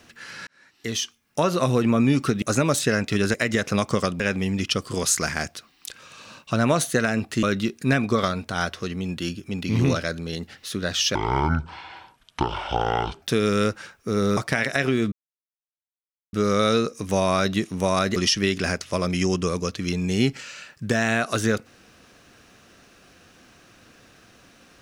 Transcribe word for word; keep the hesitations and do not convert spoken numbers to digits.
És az, ahogy ma működik, az nem azt jelenti, hogy az egyetlen akarat eredmény mindig csak rossz lehet, hanem azt jelenti, hogy nem garantált, hogy mindig, mindig mm-hmm. jó eredmény szülessen. Tehát ö, ö, akár erőből, vagy, vagy is végig lehet valami jó dolgot vinni, de azért